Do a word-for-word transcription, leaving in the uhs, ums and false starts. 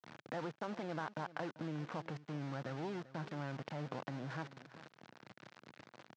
There was something about that opening proper scene where they're all sat around the table and you have